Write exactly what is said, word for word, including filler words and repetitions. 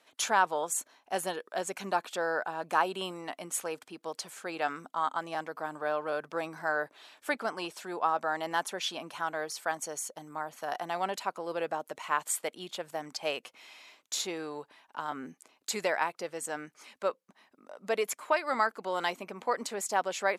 travels as a as a conductor, uh, guiding enslaved people to freedom uh, on the Underground Railroad, bring her frequently through Auburn, and that's where she encounters Francis and Martha. And I want to talk a little bit about the paths that each of them take to um, to their activism. But but it's quite remarkable, and I think important to establish right